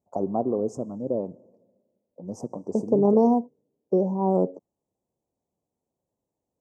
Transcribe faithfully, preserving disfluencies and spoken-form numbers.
calmarlo de esa manera en, en ese acontecimiento? Es que no me has dejado